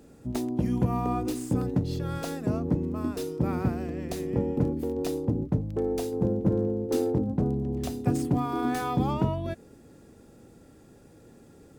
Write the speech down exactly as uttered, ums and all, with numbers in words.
You are the sunshine of my life. That's why I'll always